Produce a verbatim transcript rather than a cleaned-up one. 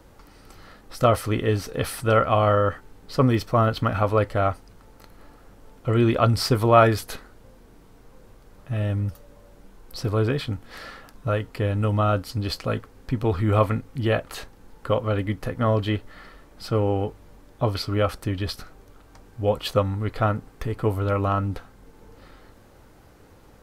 Starfleet is if there are some of these planets might have like a a really uncivilized um, civilization, like uh, nomads and just like people who haven't yet got very good technology. So obviously we have to just watch them. We can't take over their land.